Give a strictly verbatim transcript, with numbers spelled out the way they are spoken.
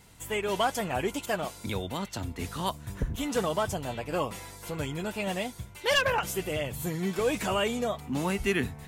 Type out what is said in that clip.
捨ているおばあちゃんが歩いてきたの。いや、おばあちゃんでかっ。近所のおばあちゃんなんだけど、その犬の毛がね、メラメラしてて、すんごい可愛いの。燃えてる。